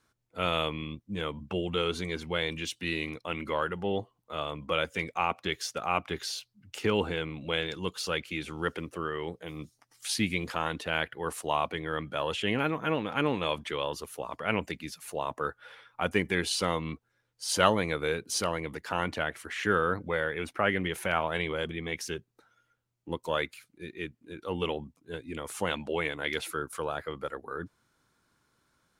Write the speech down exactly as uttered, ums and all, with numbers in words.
um, you know, bulldozing his way and just being unguardable. Um, but I think optics, the optics kill him when it looks like he's ripping through and seeking contact or flopping or embellishing. And I don't, I don't know. I don't know if Joel's a flopper. I don't think he's a flopper. I think there's some selling of it, selling of the contact for sure, where it was probably going to be a foul anyway, but he makes it look like it, it a little, uh, you know, flamboyant, I guess, for, for lack of a better word.